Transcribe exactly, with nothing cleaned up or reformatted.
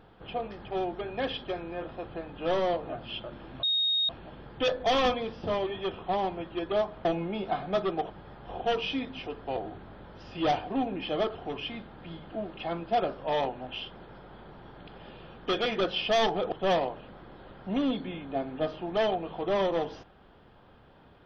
چون توبه نشکن نرخ فنجانش، به آنی سایه خام گدا. امی احمد مخ... خورشید شد با او، سیه رو می شود خورشید بی او کمتر از آنش. به غیر از شاه اختار می بینم رسولان خدا را